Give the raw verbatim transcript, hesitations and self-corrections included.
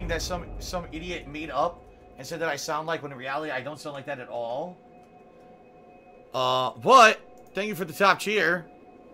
that some some idiot made up and said that I sound like, when in reality I don't sound like that at all. Uh, but thank you for the top cheer.